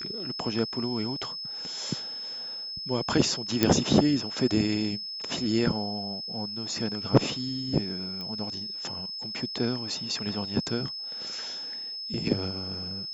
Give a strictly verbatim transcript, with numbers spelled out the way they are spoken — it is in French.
le projet Apollo et autres. Bon, après, ils sont diversifiés, ils ont fait des filières en, en océanographie, euh, en ordi... enfin, computer aussi, sur les ordinateurs. Et euh,